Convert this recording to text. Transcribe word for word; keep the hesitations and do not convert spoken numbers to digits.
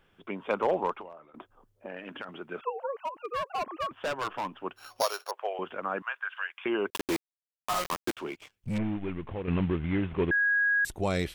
is being sent over to Ireland uh, in terms of this. Several fronts with what is proposed, and I made this very clear to the Parliament this week. You will recall a number of years ago that was quiet